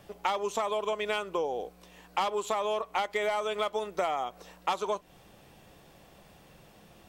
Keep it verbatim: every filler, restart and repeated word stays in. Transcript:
Abusador dominando. Abusador ha quedado en la punta. A su costado.